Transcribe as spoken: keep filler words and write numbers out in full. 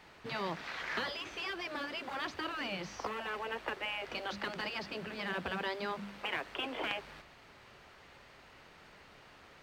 Alicia de Madrid, buenas tardes. Hola, buenas tardes. ¿Qué nos cantarías que incluyera la palabra año? Mira, quince.